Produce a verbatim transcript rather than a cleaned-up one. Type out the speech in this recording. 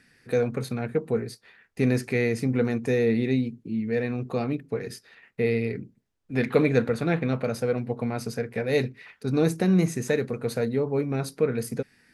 cada un personaje, pues tienes que simplemente ir y, y ver en un cómic, pues, eh, del cómic del personaje, ¿no? Para saber un poco más acerca de él. Entonces no es tan necesario, porque, o sea, yo voy más por el estilo